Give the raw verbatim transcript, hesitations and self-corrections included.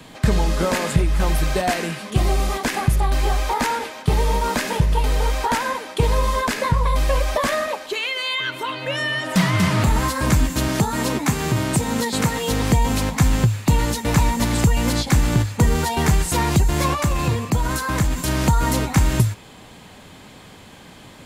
Come on, girls, here comes the daddy. Give it up, don't stop your body. Give it up, we came to party. Give it up now, everybody. Give it up for music. One, one, too much money in the bank. Hands at the end of the screen and shout. When we're inside your bed. One, one.